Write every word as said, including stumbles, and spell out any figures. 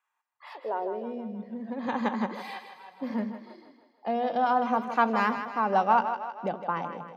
ล้อเล่น เออ ๆ เอา ทำ ทำนะ ทำแล้วก็เดี๋ยวไป